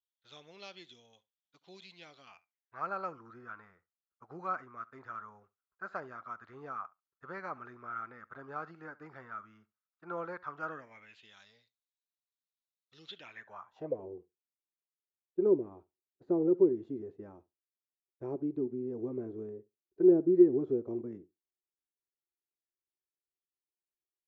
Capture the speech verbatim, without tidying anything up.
တစောင်းမုံလာပြည့်ကျော်တခိုးကြီးညကငါးလလောက်လူသေးတာနဲ့အခုကအိမ်မှာတိမ့်ထားတော့တက်ဆိုင်ရာကတည်င်းရတပည့်ကမလိမ္မာတာနဲ့ဗဒမားကြီးလည်းအသိခံရပြီးကျွန်တော်လည်းထောင်ချတော့တာပါပဲဆရာရဲ့ဘလို့ဖြစ်တာလဲကွာရှင်းပါဦးကျွန်တော်မှာအဆောင်လက်ဖွဲ့တွေရှိတယ်ဆရာဓာပြီးတုပ်ပြီးတဲ့ဝက်မှန်ဆွဲတနက်ပြီးတဲ့ဝက်ဆွဲကောင်းပိတ်